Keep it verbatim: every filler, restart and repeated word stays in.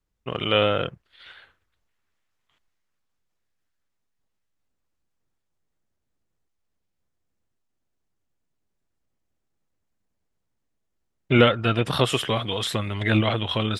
ولا؟ لا، ده ده تخصص لوحده اصلا، ده مجال لوحده خالص.